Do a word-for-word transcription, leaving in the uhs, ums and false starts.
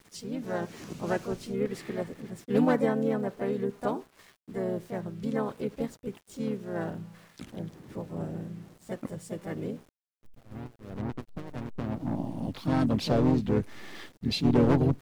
On va continuer puisque la, le mois dernier, on n'a pas eu le temps de faire bilan et perspective pour cette, cette année. En train, dans le service, de, d'essayer de regrouper